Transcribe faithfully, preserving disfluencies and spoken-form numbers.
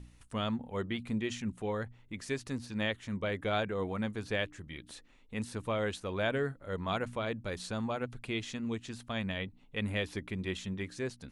from or be conditioned for existence and action by God or one of his attributes, insofar as the latter are modified by some modification which is finite and has a conditioned existence.